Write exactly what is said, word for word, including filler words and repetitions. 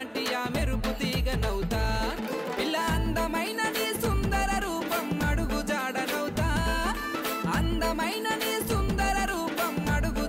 మెరుపు తీగనవుతా పిల్ల అందమైన నీ సుందర రూపం అడుగు జాడనవుతా అందమైన నీ సుందర రూపం అడుగు